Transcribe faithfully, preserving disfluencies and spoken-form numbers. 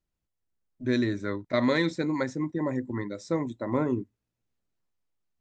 Beleza. O tamanho, você não, mas você não tem uma recomendação de tamanho?